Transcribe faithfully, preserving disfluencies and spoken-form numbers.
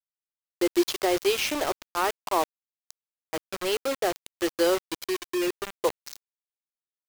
The digitization of hard copies has enabled us to preserve deteriorating books.